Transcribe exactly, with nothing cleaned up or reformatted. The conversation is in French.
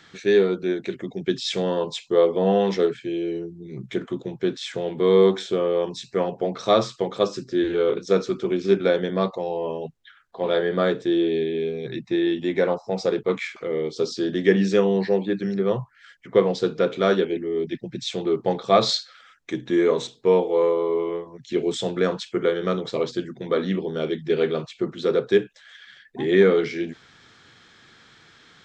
J'ai fait euh, des- quelques compétitions un petit peu avant. J'avais fait euh, quelques compétitions en boxe, euh, un petit peu en pancrace. Pancrace, c'était euh, les A T S autorisés de la M M A quand, quand la M M A était, était illégale en France à l'époque. Euh, ça s'est légalisé en janvier deux mille vingt. Du coup, avant cette date-là, il y avait le, des compétitions de pancrace, qui était un sport euh, qui ressemblait un petit peu de la M M A. Donc, ça restait du combat libre, mais avec des règles un petit peu plus adaptées. Et euh, j'ai